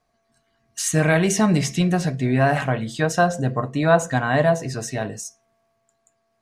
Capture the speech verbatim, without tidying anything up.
Se realizan distintas actividades religiosas, deportivas, ganaderas y sociales.